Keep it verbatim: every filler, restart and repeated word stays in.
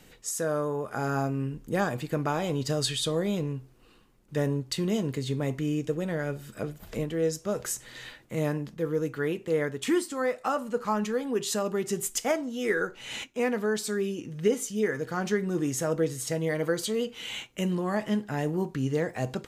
So, um, yeah, if you come by and you tell us your story, and then tune in, because you might be the winner of, of Andrea's books. And they're really great. They are the true story of The Conjuring, which celebrates its ten-year anniversary this year. The Conjuring movie celebrates its ten-year anniversary, and Laura and I will be there at the